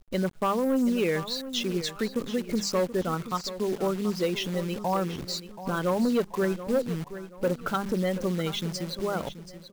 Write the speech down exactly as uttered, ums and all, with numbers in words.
In the following years, she was frequently consulted on hospital organization in the armies, not only of Great Britain, but of continental nations as well.